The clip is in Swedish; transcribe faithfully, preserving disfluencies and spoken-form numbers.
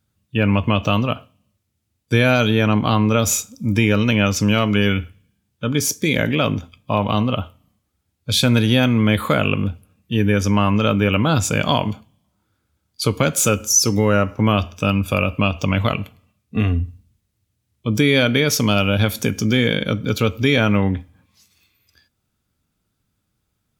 genom att möta andra. Det är genom andras delningar som jag blir, jag blir speglad av andra. Jag känner igen mig själv i det som andra delar med sig av. Så på ett sätt så går jag på möten för att möta mig själv. Mm. Och det är det som är häftigt. Och det, jag, jag tror att det är nog